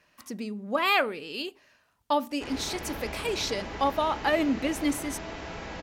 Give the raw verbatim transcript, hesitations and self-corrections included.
to be wary of the enshittification of our own businesses.